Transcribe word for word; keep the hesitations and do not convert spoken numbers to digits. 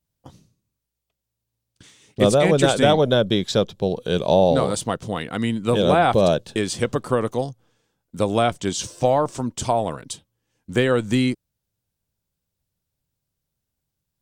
Well, it's that would not that would not be acceptable at all. No, that's my point. I mean, the you left know, but... is hypocritical. The left is far from tolerant. They are the